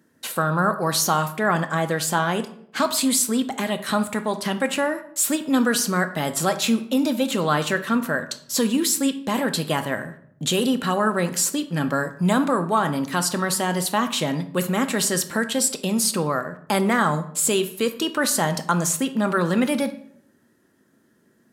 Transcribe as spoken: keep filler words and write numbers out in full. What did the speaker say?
Firmer or softer on either side? Helps you sleep at a comfortable temperature? Sleep Number smart beds let you individualize your comfort, so you sleep better together. J D Power ranks Sleep Number number one in customer satisfaction with mattresses purchased in-store. And now, save fifty percent on the Sleep Number limited edition.